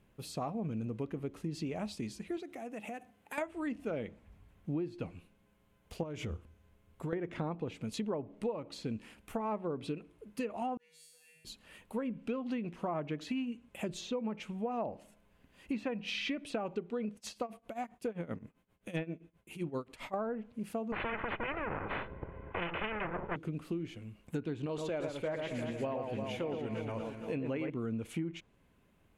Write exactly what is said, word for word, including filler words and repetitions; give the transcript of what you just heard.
of Solomon in the book of Ecclesiastes. Here's a guy that had everything. Wisdom, pleasure, great accomplishments. He wrote books and Proverbs and did all these things. Great building projects. He had so much wealth. He sent ships out to bring stuff back to him. And he worked hard. He felt the conclusion that there's no, no satisfaction in wealth and children and, and labor in the future.